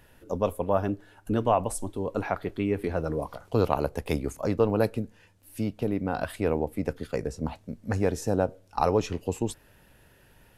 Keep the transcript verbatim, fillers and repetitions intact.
الظرف الراهن أن يضع بصمته الحقيقية في هذا الواقع. قدرة على التكيف أيضا، ولكن في كلمة أخيرة وفي دقيقة إذا سمحت، ما هي رسالة على وجه الخصوص